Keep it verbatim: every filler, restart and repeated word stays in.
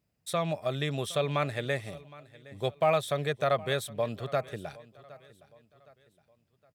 ଆସମ୍ ଅଲି ମୁସଲମାନ ହେଲେ ହେଁ ଗୋପାଳ ସଙ୍ଗେ ତା'ର ବେଶ୍ ବନ୍ଧୁତା ଥିଲା ।